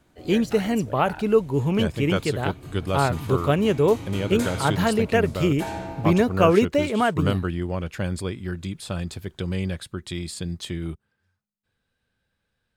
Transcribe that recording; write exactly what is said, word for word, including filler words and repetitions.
ᱤᱧ ᱛᱮᱦᱮᱧ ᱵᱟᱨ ᱠᱤᱞᱳ ᱜᱩᱦᱩᱢᱤᱧ ᱠᱤᱨᱤᱧ ᱠᱮᱫᱟ ᱟᱨ ᱫᱚᱠᱟᱱᱤᱭᱟᱹ ᱫᱚ ᱤᱧ ᱟᱫᱷᱟ ᱞᱤᱴᱟᱨ ᱜᱷᱤ ᱵᱤᱱᱟᱹ ᱠᱟᱹᱣᱰᱤ ᱛᱮᱭ ᱮᱢᱟᱫᱤᱧᱟ। Remember, you want to translate your deep scientific domain expertise into